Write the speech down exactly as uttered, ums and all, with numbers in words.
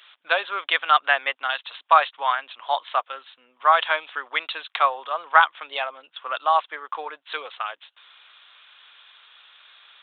Those who have given up their midnights to spiced wines and hot suppers and ride home through winter's cold, unwrapped from the elements, will at last be recorded suicides.